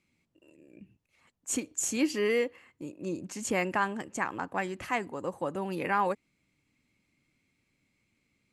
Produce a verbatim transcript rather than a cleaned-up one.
其其实你你之前刚讲的关于泰国的活动，也让我